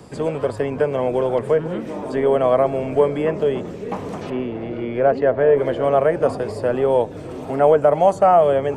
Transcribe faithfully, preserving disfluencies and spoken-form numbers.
El segundo o tercer intento, no me acuerdo cuál fue, así que bueno, agarramos un buen viento y, y, y gracias a Fede que me llevó en la recta, se, salió una vuelta hermosa, obviamente.